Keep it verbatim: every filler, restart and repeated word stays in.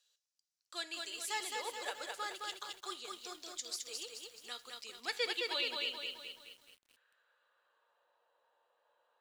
కొన్ని దేశాలలో ప్రభుత్వానికి అప్పు ఎంతో చూస్తే నాకు దిమ్మ తిరిగిపోయింది.